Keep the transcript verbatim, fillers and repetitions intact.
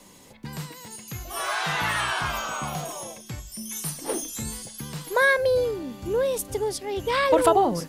¡Mami! ¡Nuestros regalos! Por favor,